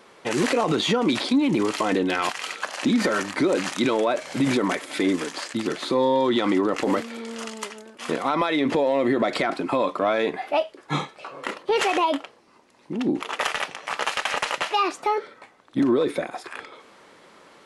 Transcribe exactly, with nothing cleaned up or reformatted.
And look at all this yummy candy we're finding now. These are good. You know what? These are my favorites. These are so yummy. We're gonna put my. Yeah, I might even put one over here by Captain Hook, right? Right. Here's an egg. Ooh. Faster. You're really fast.